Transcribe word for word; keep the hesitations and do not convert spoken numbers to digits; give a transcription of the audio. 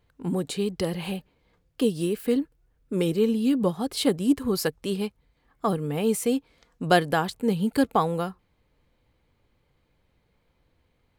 مجھے ڈر ہے کہ یہ فلم میرے لیے بہت شدید ہو سکتی ہے اور میں اسے برداشت نہیں کر پاؤں گا۔